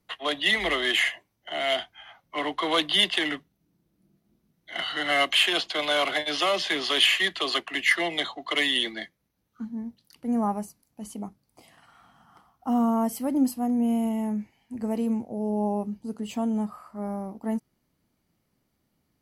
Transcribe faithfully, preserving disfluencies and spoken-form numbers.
Владимирович, руководитель общественной организации «Защита заключенных Украины». Угу. Поняла вас. Спасибо. Сегодня мы с вами говорим о заключенных украинских.